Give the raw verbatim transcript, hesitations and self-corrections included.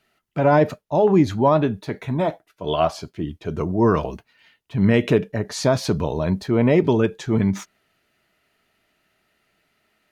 But I've always wanted to connect philosophy to the world, to make it accessible and to enable it to inform